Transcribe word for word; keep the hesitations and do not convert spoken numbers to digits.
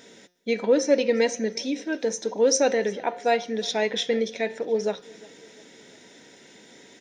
Je größer die gemessene Tiefe, desto größer der durch abweichende Schallgeschwindigkeit verursachte